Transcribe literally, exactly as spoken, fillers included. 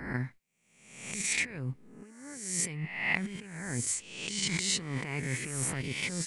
It's true. When we're losing, everything hurts. Each additional dagger feels like it kills